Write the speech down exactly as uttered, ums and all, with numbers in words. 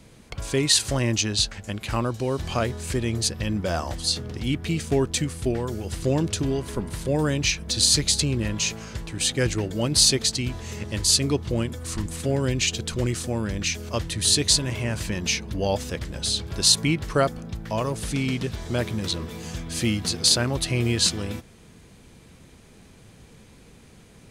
face flanges, and counterbore pipe fittings and valves. The E P four twenty-four will form tool from four inch to sixteen inch through schedule one sixty and single point from four inch to twenty-four inch up to six and a half inch wall thickness. The Speed Prep auto feed mechanism feeds simultaneously